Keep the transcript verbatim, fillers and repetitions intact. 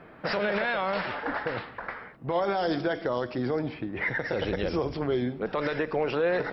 J'en ai un, hein. Bon, elle arrive, d'accord, ok, ils ont une fille. C'est génial. Ils ont trouvé une. Le temps de la décongeler.